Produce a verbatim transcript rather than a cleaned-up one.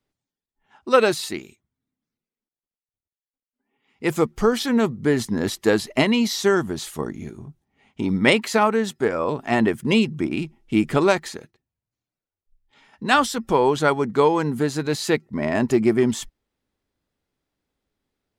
Let us see. If a person of business does any service for you, he makes out his bill, and if need be, he collects it. Now suppose I would go and visit a sick man to give him